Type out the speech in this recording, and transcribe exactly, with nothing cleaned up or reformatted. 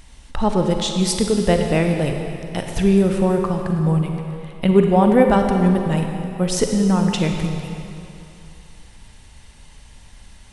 Pavlovich used to go to bed very late, at three or four o'clock in the morning, and would wander about the room at night or sit in an armchair thinking.